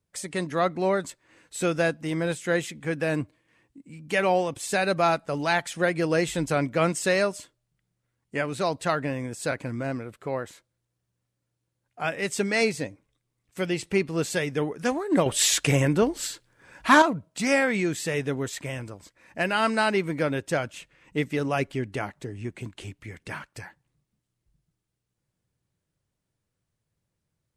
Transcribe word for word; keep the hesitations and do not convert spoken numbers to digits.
Mexican drug lords so that the administration could then get all upset about the lax regulations on gun sales? Yeah, it was all targeting the Second Amendment, of course. Uh, it's amazing for these people to say there were, there were no scandals. How dare you say there were scandals? And I'm not even going to touch, if you like your doctor, you can keep your doctor.